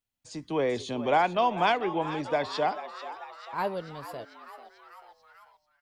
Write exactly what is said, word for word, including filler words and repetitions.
situation, but I know Mary will miss that shot. I wouldn't miss it.